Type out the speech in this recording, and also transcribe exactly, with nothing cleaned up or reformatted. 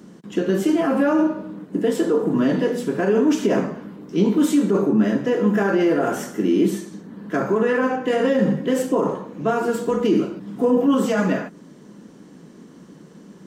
Cetățenii aveau diverse documente despre care eu nu știam. Inclusiv documente în care era scris că acolo era teren de sport, bază sportivă. Concluzia mea: